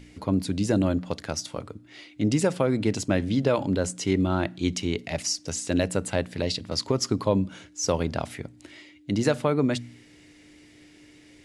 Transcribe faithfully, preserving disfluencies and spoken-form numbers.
Willkommen zu dieser neuen Podcast-Folge. In dieser Folge geht es mal wieder um das Thema E T Fs. Das ist in letzter Zeit vielleicht etwas kurz gekommen. Sorry dafür. In dieser Folge möchte